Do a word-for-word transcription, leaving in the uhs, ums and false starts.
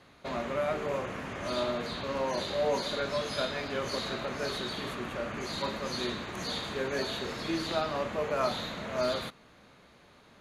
Drago, do ovog trenutka negdje oko četrdeset tisuća tih potvrdi je već izdano, od toga